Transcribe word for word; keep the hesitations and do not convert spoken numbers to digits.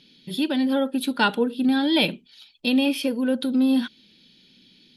কি মানে ধরো কিছু কাপড় কিনে আনলে, এনে সেগুলো তুমি